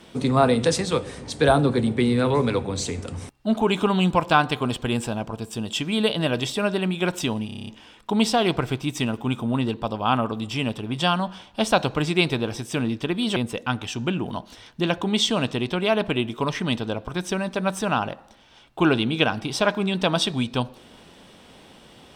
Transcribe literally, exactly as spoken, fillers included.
continuare in tal senso, sperando che gli impegni di lavoro me lo consentano. Un curriculum importante con esperienza nella protezione civile e nella gestione delle migrazioni. Commissario prefettizio in alcuni comuni del Padovano, Rodigino e Trevigiano, è stato presidente della sezione di Treviso, anche su Belluno, della Commissione territoriale per il riconoscimento della protezione internazionale. Quello dei migranti sarà quindi un tema seguito.